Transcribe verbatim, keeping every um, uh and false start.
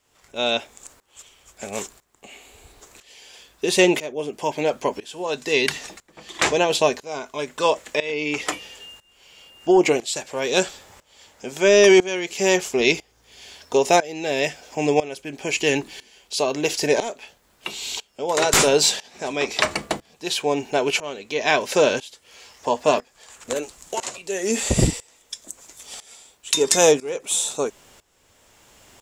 uh, hang on, this end cap wasn't popping up properly, so what I did, when I was like that, I got a ball joint separator, and very very carefully got that in there on the one that's been pushed in, started lifting it up, and what that does, that'll make this one that we're trying to get out first pop up. Then what you do is get a pair of grips, like